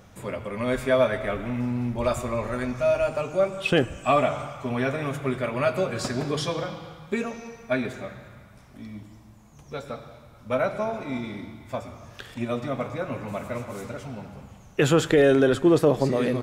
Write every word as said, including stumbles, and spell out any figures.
Fuera, porque no me fiaba de que algún bolazo lo reventara, tal cual. Sí. Ahora, como ya tenemos policarbonato, el segundo sobra, pero ahí está. Y ya está. Barato y fácil. Y la última partida nos lo marcaron por detrás un montón. Eso es que el del escudo estaba jugando sí, bien.